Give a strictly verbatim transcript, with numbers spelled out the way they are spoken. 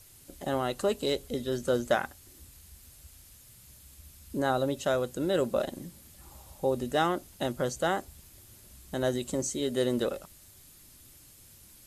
And when I click it, it just does that. Now let me try with the middle button. Hold it down and press that. And as you can see, it didn't do it.